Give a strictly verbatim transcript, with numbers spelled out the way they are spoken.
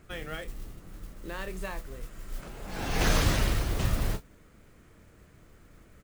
plane, right? Not exactly.